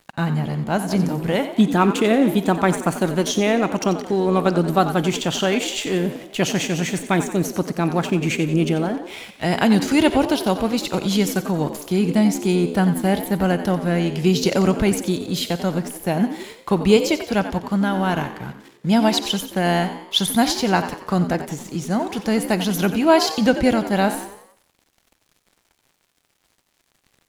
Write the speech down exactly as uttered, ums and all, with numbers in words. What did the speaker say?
Ania Rembas, dzień dobry. Witam Cię, witam Państwa serdecznie na początku nowego dwa tysiące dwudziestego szóstego. Cieszę się, że się z Państwem spotykam właśnie dzisiaj w niedzielę. Aniu, Twój reportaż to opowieść o Izie Sokołowskiej, gdańskiej tancerce baletowej, gwieździe europejskiej i światowych scen, kobiecie, która pokonała raka. Miałaś przez te szesnaście lat kontakt z Izą? Czy to jest tak, że zrobiłaś i dopiero teraz